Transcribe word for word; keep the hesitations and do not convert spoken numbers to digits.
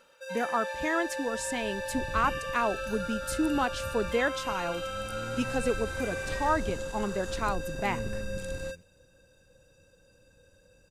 There are parents who are saying to opt out would be too much for their child because it would put a target on their child's back.